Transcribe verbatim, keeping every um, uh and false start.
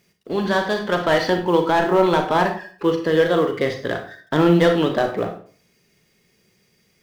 Uns altres prefereixen col·locar-lo en la part posterior de l'orquestra, en un lloc notable.